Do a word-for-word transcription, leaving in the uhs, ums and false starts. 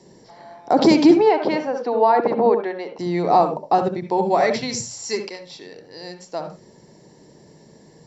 Okay, give me a case as to why people would donate to you out of other people who are actually sick and shit and stuff.